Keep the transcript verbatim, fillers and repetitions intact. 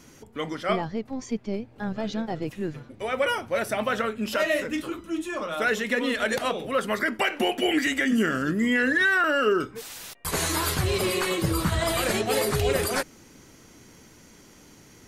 Langosha. La réponse était un vagin avec le vin. Ouais, voilà, voilà, c'est un vagin, une chatte. Hey, des trucs plus durs là. Ça, j'ai gagné. Allez, hop, oh là, je mangerai pas de bonbons, j'ai gagné. Allez, allez, allez.